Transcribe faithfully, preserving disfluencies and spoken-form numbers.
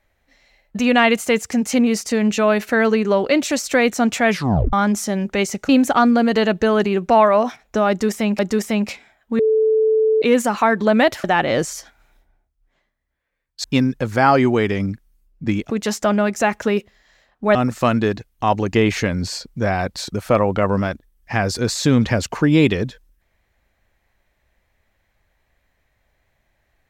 The United States continues to enjoy fairly low interest rates on treasury bonds and basically seems unlimited ability to borrow, though I do think I do think we is a hard limit. That is. In evaluating the we just don't know exactly where unfunded obligations that the federal government has assumed has created.